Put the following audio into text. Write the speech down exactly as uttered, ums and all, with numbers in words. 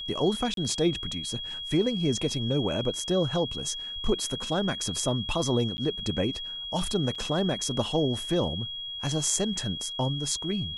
The old-fashioned stage producer, feeling he is getting nowhere but still helpless, puts the climax of some puzzling lip debate, often the climax of the whole film, as a sentence on the screen.